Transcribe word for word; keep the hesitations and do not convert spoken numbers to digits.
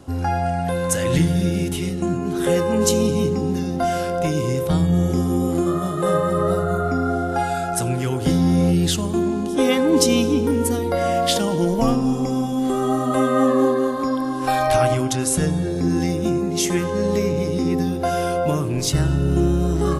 在离天很近的地方，总有一双眼睛在守望。它有着森林绚丽的梦想，